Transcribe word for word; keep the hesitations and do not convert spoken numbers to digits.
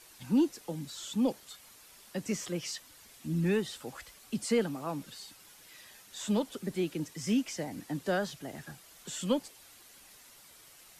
Niet om snot. Het is slechts neusvocht. Iets helemaal anders. Snot betekent ziek zijn en thuisblijven. Snot